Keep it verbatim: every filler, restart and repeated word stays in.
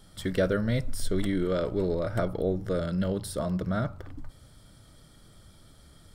together mate, so you uh, will have all the nodes on the map.